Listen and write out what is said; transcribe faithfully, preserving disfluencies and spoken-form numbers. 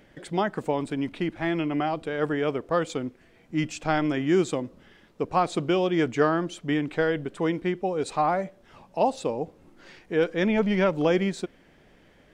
Microphones and you keep handing them out to every other person each time they use them, the possibility of germs being carried between people is high. Also, any of you have ladies